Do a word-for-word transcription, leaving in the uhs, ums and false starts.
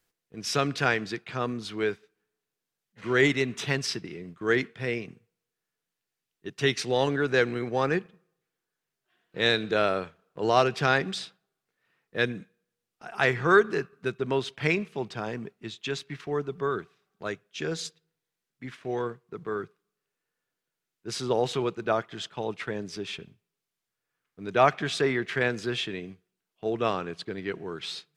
And sometimes it comes with great intensity and great pain. It takes longer than we wanted, and uh, a lot of times. And I heard that, that the most painful time is just before the birth, like just before the birth. This is also what the doctors call transition. When the doctors say you're transitioning, hold on, it's going to get worse.